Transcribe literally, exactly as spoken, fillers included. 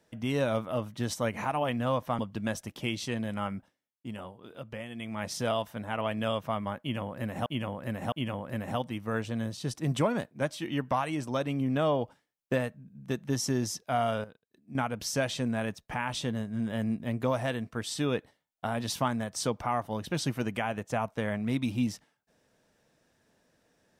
idea of, of just like, how do I know if I'm of domestication and I'm, you know, abandoning myself, and how do I know if I'm, you know, in a, you know, in a, you know, in a healthy version? And it's just enjoyment. That's your, your body is letting you know that, that this is uh, not obsession, that it's passion, and, and, and go ahead and pursue it. I just find that so powerful, especially for the guy that's out there and maybe he's